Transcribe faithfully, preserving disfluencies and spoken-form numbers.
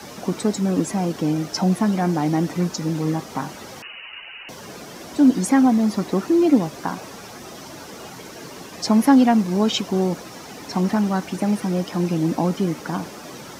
고쳐주는 의사에게 정상이란 말만 들을 줄은 몰랐다. 좀 이상하면서도 흥미로웠다. 정상이란 무엇이고 정상과 비정상의 경계는 어디일까?